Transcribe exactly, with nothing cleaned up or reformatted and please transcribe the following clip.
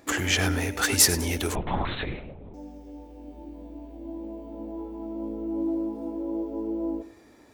Plus jamais prisonnier de vos pensées.